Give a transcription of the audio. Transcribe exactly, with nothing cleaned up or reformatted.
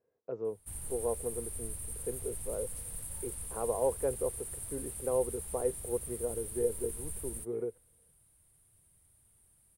Also, worauf man so 'n bisschen getrimmt ist, weil ich habe auch ganz oft das Gefühl, ich glaube, dass Weißbrot mir grade sehr, sehr gut tun würde.